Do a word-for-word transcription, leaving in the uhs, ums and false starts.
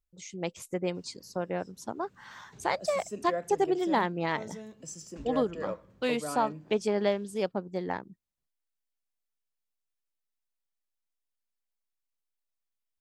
düşünmek istediğim için soruyorum sana. Sence taklit edebilirler mi yani? Olur mu? Duyuşsal becerilerimizi yapabilirler mi?